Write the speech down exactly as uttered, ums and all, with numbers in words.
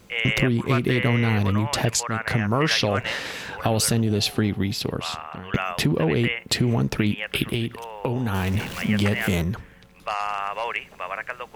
three eight eight zero nine and you text me commercial, I will send you this free resource. two oh eight, two one three, eight eight zero nine. Get in.